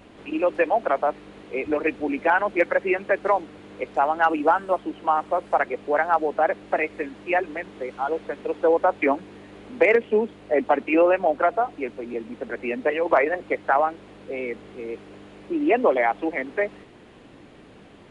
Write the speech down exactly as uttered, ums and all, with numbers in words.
y los demócratas, eh, los republicanos y el presidente Trump estaban avivando a sus masas para que fueran a votar presencialmente a los centros de votación, versus el Partido Demócrata y el, y el vicepresidente Joe Biden, que estaban eh, eh, pidiéndole a su gente